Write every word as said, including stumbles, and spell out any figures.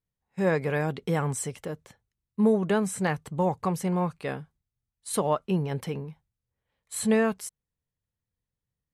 Högröd i ansiktet, modern snett bakom sin make, sa ingenting. Snöts